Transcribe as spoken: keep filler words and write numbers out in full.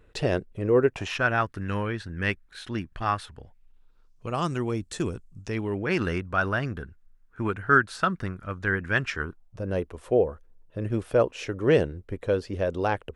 tent in order to shut out the noise and make sleep possible. But on their way to it, they were waylaid by Langdon, who had heard something of their adventure the night before, and who felt chagrin because he had lacked a